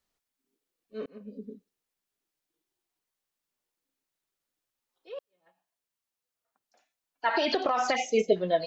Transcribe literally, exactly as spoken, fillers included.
Mm-mm. Iya. Tapi itu proses sih sebenarnya.